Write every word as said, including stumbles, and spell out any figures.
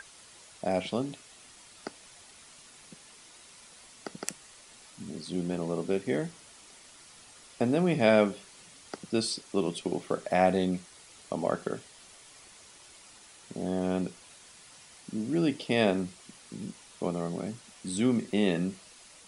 Ashland. Zoom in a little bit here. And then we have this little tool for adding a marker. And you really can, going the wrong way, zoom in